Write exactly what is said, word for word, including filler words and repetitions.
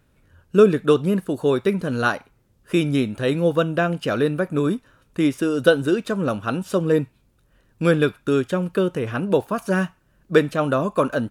Lôi Lực đột nhiên phục hồi tinh thần lại. Khi nhìn thấy Ngô Vân đang trèo lên vách núi, thì sự giận dữ trong lòng hắn xông lên. Nguyên lực từ trong cơ thể hắn bộc phát ra, bên trong đó còn ẩn